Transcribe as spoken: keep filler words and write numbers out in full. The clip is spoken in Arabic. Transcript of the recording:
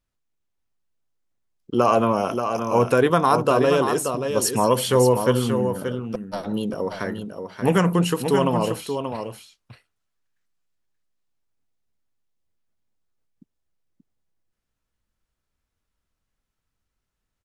لا انا ما... لا هو انا تقريبا هو عدى عليا تقريبا عدى الاسم، عليا بس ما الاسم، اعرفش بس هو ما اعرفش فيلم هو فيلم بتاع مين او بتاع حاجه. مين او ممكن حاجه. اكون شفته ممكن وانا ما اكون شفته اعرفش. وانا ما اعرفش.